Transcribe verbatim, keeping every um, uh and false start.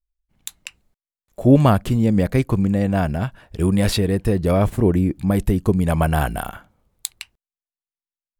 Kuma akinyie mĩaka ikũmi na ĩnana, rĩu nĩ acerete nja wa bũrũri maita ikũmi na manana.